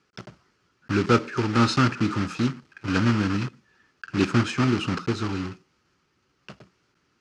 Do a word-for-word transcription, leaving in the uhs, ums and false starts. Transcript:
Le pape Urbain cinq lui confie, la même année, les fonctions de son trésorier.